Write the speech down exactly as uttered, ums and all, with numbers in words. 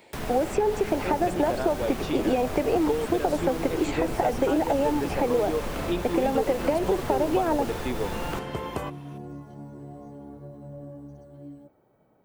بصي انت في الحدث نفسه بتبقي يعني بتبقي مبسوطه بس ما بتبقيش حاسه قد ايه الايام دي حلوه، لكن لما ترجعي تتفرجي على